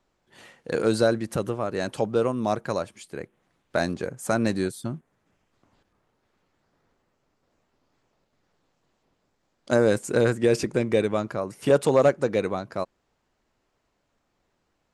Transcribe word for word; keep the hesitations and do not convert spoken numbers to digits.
E, özel bir tadı var. Yani Toblerone markalaşmış direkt bence. Sen ne diyorsun? Evet, evet gerçekten gariban kaldı. Fiyat olarak da gariban kaldı.